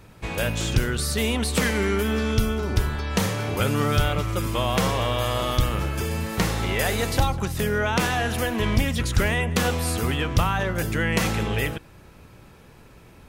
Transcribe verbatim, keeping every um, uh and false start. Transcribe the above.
That sure seems true when we're out at the bar. Yeah, you talk with your eyes when the music's cranked up, so you buy her a drink and leave it.